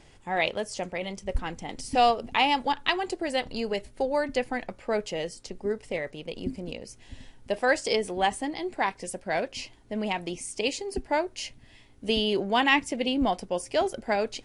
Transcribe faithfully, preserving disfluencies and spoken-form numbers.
All right, let's jump right into the content. So I am I want to present you with four different approaches to group therapy that you can use. The first is lesson and practice approach. Then we have the stations approach, the one activity multiple skills approach,